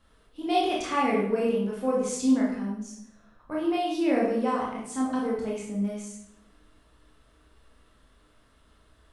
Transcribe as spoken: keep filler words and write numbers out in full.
He may get tired of waiting before the steamer comes, or he may hear of a yacht at some other place than this.